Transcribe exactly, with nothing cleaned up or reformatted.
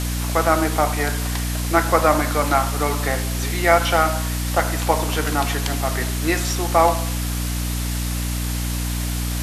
Wkładamy papier, nakładamy go na rolkę zwijacza w taki sposób, żeby nam się ten papier nie zsuwał.